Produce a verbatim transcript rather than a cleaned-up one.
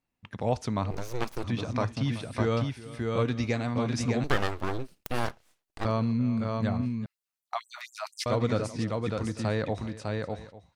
Gebrauch zu machen. Das ist natürlich attraktiv, natürlich attraktiv für, für Leute, die gerne einfach mal ein bisschen rumrennen wollen. Ja. Ähm, ähm, ja. Aber ich glaube, dass die, die, die Polizei auch, Polizei auch